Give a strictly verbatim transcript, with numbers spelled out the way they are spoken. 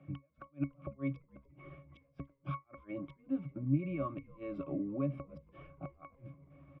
Medium is with us. Uh,